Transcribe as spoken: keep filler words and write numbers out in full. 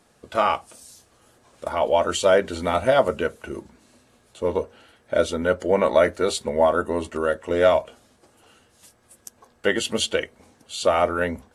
the top. The hot water side does not have a dip tube. So it has a nipple in it like this, and the water goes directly out. Biggest mistake, soldering